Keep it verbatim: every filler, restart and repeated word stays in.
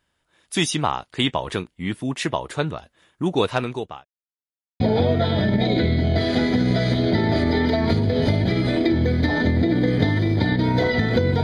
最起码可以保证渔夫吃饱穿暖。如果他能够把